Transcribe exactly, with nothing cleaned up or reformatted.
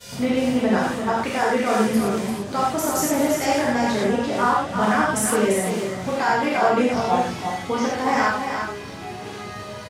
नहीं बना, आपके टारगेट ऑडियंस होते हैं, तो आपको सबसे पहले तय करना चाहिए कि आप बना किसके लिए रहे हैं। वो टारगेट ऑडियंस हो सकता है आप